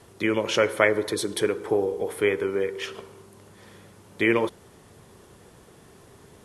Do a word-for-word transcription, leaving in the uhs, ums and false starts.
Do not show favoritism to the poor or fear the rich. Do not